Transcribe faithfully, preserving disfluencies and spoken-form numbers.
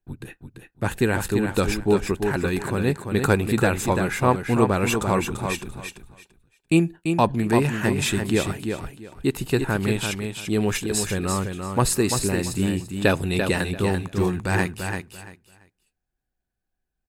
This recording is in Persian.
وقتی رفته بود داشبورد رو طلایی کنه، مکانیکی در فاورشام اون رو براش کار گذاشته. این آب میوه همیشگی آی، یه تیکه تمش، یه مشت اسفناج، ماست ایسلندی، جوونه گندم، جلبک.